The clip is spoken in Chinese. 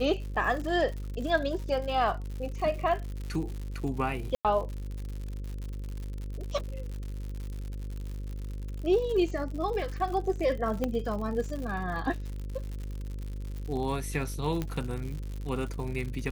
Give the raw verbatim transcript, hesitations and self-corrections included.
咦，答案是已经很明显了，你猜看。Too too bright。小。你你小时候没有看过这些脑筋急转弯的是吗？我小时候可能我的童年比较